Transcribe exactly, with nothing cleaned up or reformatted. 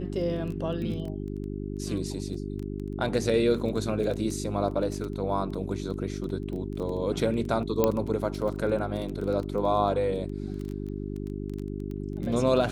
un po' lì. Sì, sì, sì, sì. Anche se io comunque sono legatissimo alla palestra e tutto quanto, comunque ci sono cresciuto e tutto. Cioè ogni tanto torno pure, faccio qualche allenamento, li vado a trovare. Vabbè, non sì. ho la